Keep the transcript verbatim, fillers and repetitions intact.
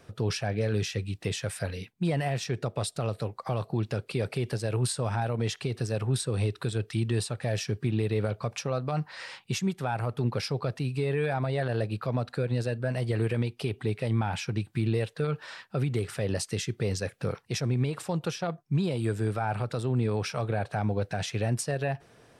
hatóság elősegítése felé. Milyen első tapasztalatok alakultak ki a kétezer-huszonhárom és kétezer-huszonhét közötti időszak első pillérével kapcsolatban, és mit várhatunk a sokat ígérő, ám a jelenlegi kamatkörnyezetben egyelőre még képlékeny második pillértől, a vidékfejlesztési pénzektől. És ami még fontosabb, milyen jövő várhat az uniós agrártámogatási rendszerre,